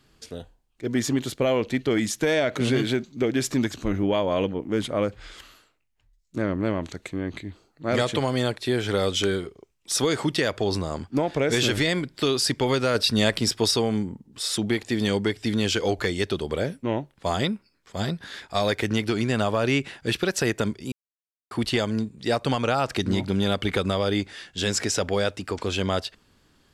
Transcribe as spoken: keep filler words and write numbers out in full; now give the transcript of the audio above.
Keby si mi to spravil ty to isté, akože mm-hmm. že dojde s tým, tak si povieš, wow, alebo vieš, ale neviem, nemám taký nejaký... Najradšej. Ja to mám inak tiež rád, že svoje chute ja poznám. No presne. Vieš, že viem to si povedať nejakým spôsobom subjektívne, objektívne, že OK, je to dobré, no. fajn, fajn, ale keď niekto iné navarí, vieš, predsa je tam chuti a ja to mám rád, keď no. niekto mne napríklad navarí, ženské sa boja, ty koko, že mať